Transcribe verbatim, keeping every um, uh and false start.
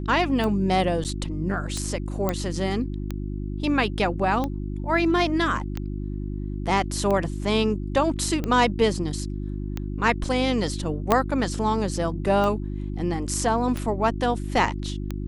I have no meadows to nurse sick horses in. He might get well, or he might not. That sort of thing don't suit my business. My plan is to work 'em as long as they'll go, and then sell 'em for what they'll fetch.